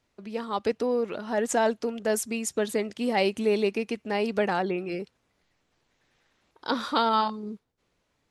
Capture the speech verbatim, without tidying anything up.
अब यहाँ पे तो हर साल तुम दस बीस परसेंट की हाइक ले लेके कितना ही बढ़ा लेंगे। हाँ